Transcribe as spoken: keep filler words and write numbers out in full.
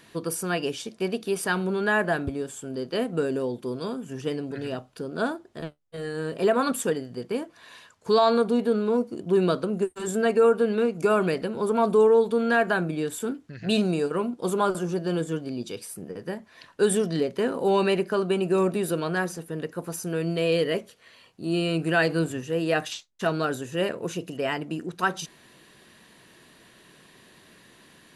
odasına geçtik. Dedi ki sen bunu nereden biliyorsun dedi böyle olduğunu, Zühre'nin bunu yaptığını. Ee, elemanım söyledi dedi. Kulağınla duydun mu? Duymadım. Gözünle gördün mü? Görmedim. O zaman doğru olduğunu nereden biliyorsun? Bilmiyorum. O zaman Zühre'den özür dileyeceksin dedi. Özür diledi. O Amerikalı beni gördüğü zaman her seferinde kafasını önüne eğerek "İyi- günaydın Zühre, iyi akşamlar Zühre." O şekilde yani bir utanç